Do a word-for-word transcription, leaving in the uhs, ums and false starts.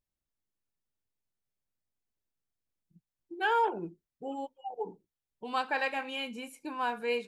Não, o, uma colega minha disse que uma vez,